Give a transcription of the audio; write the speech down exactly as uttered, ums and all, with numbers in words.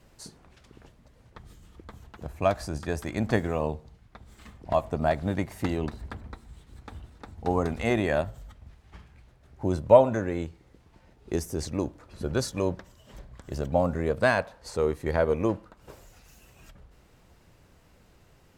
The flux is just the integral of the magnetic field over an area whose boundary is this loop. So this loop is a boundary of that. So if you have a loop